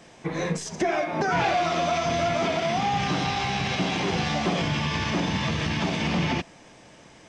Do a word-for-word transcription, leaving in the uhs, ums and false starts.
Scandal!